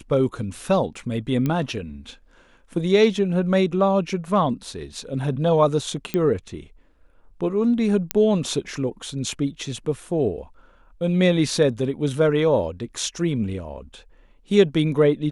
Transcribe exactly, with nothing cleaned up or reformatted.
spoke and felt may be imagined, for the agent had made large advances and had no other security. But Undy had borne such looks and speeches before, and merely said that it was very odd, extremely odd. He had been greatly